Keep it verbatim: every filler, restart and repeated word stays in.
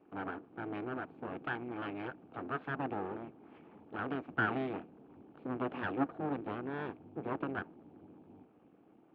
มาแบบมาเมนว่าแบบสวยจังอะไรเงี้ยผมก็เข้าไปดูแล้วในสตอรี่มันไปถ่ายรูปคู่กันเยอะมากเยอะจนแบบ